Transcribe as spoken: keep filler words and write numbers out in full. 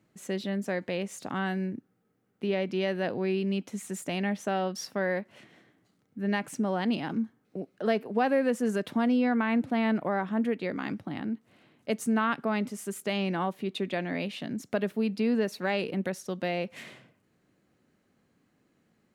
decisions are based on the idea that we need to sustain ourselves for the next millennium. Like, whether this is a twenty-year mine plan or a hundred-year mine plan, it's not going to sustain all future generations. But if we do this right in Bristol Bay,